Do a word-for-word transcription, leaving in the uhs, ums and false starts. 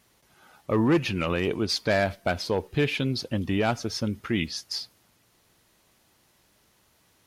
Originally it was staffed by Sulpicians and diocesan priests.